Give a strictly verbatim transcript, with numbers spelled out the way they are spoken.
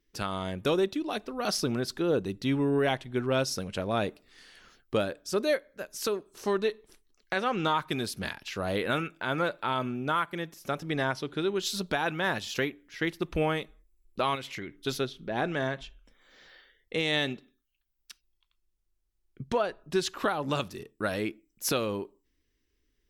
time. Though they do like the wrestling when it's good. They do react to good wrestling, which I like. But so there, so for the as I'm knocking this match, right? And I'm I'm not, I'm knocking it. It's not to be an asshole because it was just a bad match. Straight straight to the point. The honest truth. Just a bad match. And but this crowd loved it, right? So